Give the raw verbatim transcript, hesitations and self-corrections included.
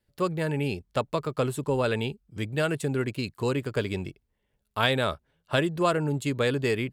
తత్వజ్ఞానిని తప్పక కలుసుకోవాలని విజ్ఞానచంద్రుడికి కోరిక కలిగింది. ఆయన హరిద్వారం నుంచి బయలుదేరి